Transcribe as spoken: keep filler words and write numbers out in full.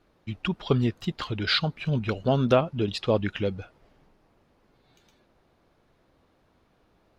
Du tout premier titre de champion du Rwanda de l'histoire du club.